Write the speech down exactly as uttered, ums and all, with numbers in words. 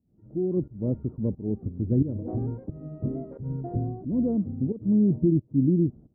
Короб ваших вопросов и заявок. Ну да, вот мы и переселились